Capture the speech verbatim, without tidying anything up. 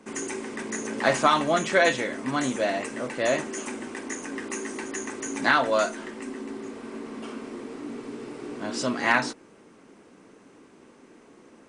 I found one treasure. Money bag. Okay. Now what? I have some ass.